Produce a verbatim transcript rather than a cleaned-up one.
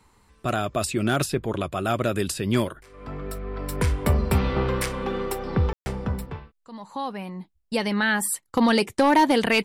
para apasionarse por la palabra del Señor. Como joven, y además, como lectora del reto